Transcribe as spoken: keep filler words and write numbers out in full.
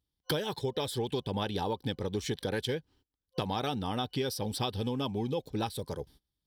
કયા ખોટા સ્રોતો તમારી આવકને પ્રદૂષિત કરે છે? તમારા નાણાકીય સંસાધનોના મૂળનો ખુલાસો કરો.